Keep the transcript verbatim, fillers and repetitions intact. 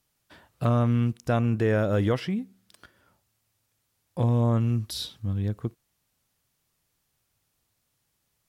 Ähm, dann der äh, Yoshi. Und Maria guckt.